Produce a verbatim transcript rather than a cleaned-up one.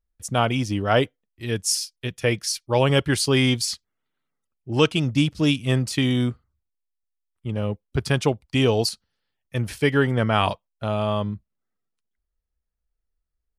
It's not easy, right? It's, it takes rolling up your sleeves, looking deeply into, you know, potential deals and figuring them out. Um,